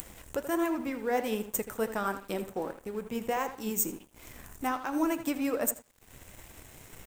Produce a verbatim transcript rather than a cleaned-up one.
But then I would be ready to click on import. It would be that easy. Now I want to give you a